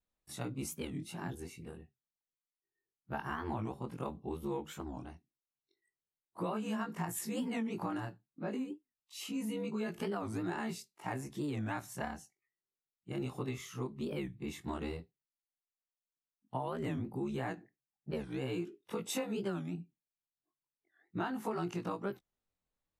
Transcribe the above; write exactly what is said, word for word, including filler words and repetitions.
شاید بیست دقیقه چه ارزشی داره و اعمال خود را بزرگ شمارد. گاهی هم تصریح نمی کند ولی چیزی می گوید که لازمه اش تزکیه نفس است، یعنی خودش رو بیعیب بشماره. عالم گوید به غیر تو چه می دانی؟ من فلان کتاب را